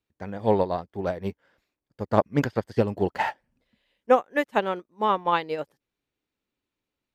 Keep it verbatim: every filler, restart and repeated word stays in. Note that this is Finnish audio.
tänne Hollolaan tulee, niin tota, minkälaista siellä on kulkea? No nythän on maan mainiot